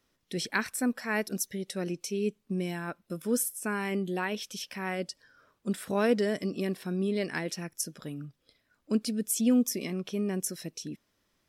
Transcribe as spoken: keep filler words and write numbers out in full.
durch Achtsamkeit und Spiritualität mehr Bewusstsein, Leichtigkeit und Freude in ihren Familienalltag zu bringen und die Beziehung zu ihren Kindern zu vertiefen.